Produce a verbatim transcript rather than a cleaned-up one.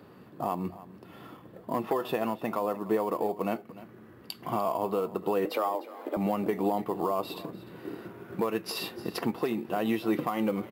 Um, unfortunately, I don't think I'll ever be able to open it. Uh, all the, the blades are out in one big lump of rust. But it's it's complete. I usually find them